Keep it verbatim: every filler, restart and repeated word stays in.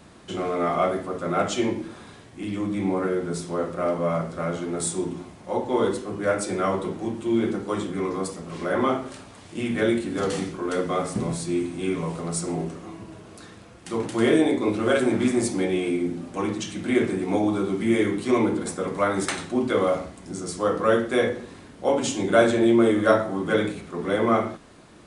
na adekvatan način i ljudi moraju da svoja prava traže na sudu. Oko eksproprijacije na autoputu je također bilo dosta problema i veliki deo tih problema snosi i lokalna samouprava. Dok pojedini kontroverzni biznismeni i politički prijatelji mogu da dobijaju kilometre staroplaninskih puteva za svoje projekte, obični građani imaju jako velikih problema